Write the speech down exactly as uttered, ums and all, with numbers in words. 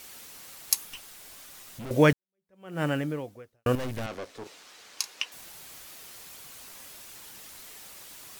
mugwanja manana ne mirongo itano na ithathatũ